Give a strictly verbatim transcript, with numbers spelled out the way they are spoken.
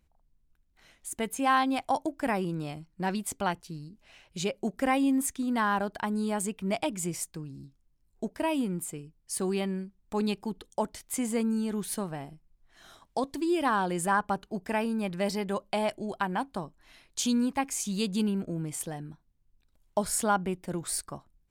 Speciálně o Ukrajině navíc platí, že ukrajinský národ ani jazyk neexistují. Ukrajinci jsou jen poněkud odcizení Rusové. Otvírá-li Západ Ukrajině dveře do E U a NATO, činí tak s jediným úmyslem – oslabit Rusko.